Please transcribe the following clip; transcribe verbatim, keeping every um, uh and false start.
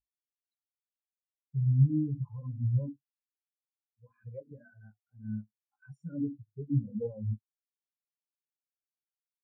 كمية عربيات وحاجات. يعني أنا أنا حاسس إن أنا كنت في فيلم والله العظيم.